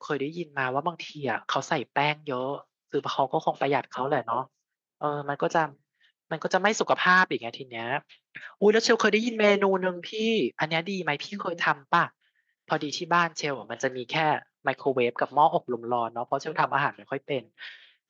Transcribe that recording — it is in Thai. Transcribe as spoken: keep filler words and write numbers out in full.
เคยได้ยินมาว่าบางทีอะเขาใส่แป้งเยอะ คือเขาก็คงประหยัดเขาแหละเนาะ เออ มันก็จะ มันก็จะไม่สุขภาพอีกไงทีเนี้ย อุ๊ย แล้วเชลเคยได้ยินเมนูหนึ่งพี่ อันเนี้ยดีไหม พี่เคยทำเปล่า? พอดีที่บ้านเชลอะมันจะมีแค่ไมโครเวฟกับหม้ออบลมร้อนเนาะ เพราะเชลทำอาหารไม่ค่อยเป็น